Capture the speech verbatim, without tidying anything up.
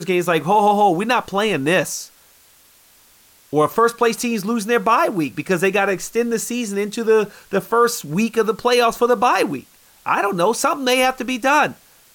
games like, ho, ho, ho, we're not playing this. Or first place teams losing their bye week because they got to extend the season into the, the first week of the playoffs for the bye week. I don't know. Something may have to be done.